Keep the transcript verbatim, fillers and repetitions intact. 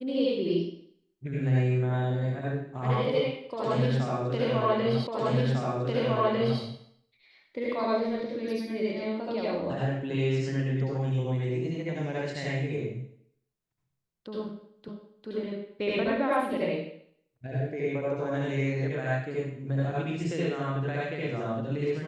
नहीं मैं तेरे कॉलेज तेरे कॉलेज कॉलेज तेरे कॉलेज तेरे कॉलेज में तो प्लेसमेंट देते हैं, उनका क्या हुआ? अरे प्लेसमेंट भी तो नहीं हो मिलेगी, तेरे नंबर अच्छे आएंगे तो तू तुझे पेपर पे पास करे। अरे पेपर तो मैंने ले लिया बैक के, मैं अभी किससे एग्जाम पे बैक के एग्जाम पे प्लेसमेंट